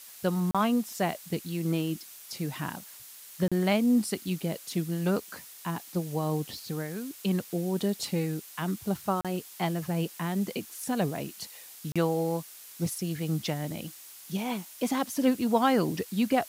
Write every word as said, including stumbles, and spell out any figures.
the mindset that you need to have, the lens that you get to look at the world through in order to amplify, elevate, and accelerate your receiving journey. Yeah, it's absolutely wild. You get